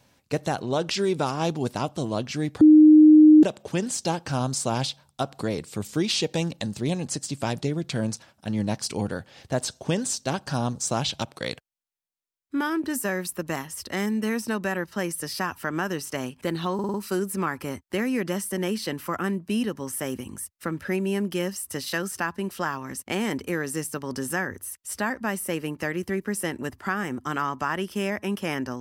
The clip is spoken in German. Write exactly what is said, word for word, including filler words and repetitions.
Get that luxury vibe without the luxury per- Hit up quince.com slash upgrade for free shipping and three sixty-five day returns on your next order. That's quince.com slash upgrade. Mom deserves the best, and there's no better place to shop for Mother's Day than Whole Foods Market. They're your destination for unbeatable savings, from premium gifts to show-stopping flowers and irresistible desserts. Start by saving thirty-three percent with Prime on all body care and candles.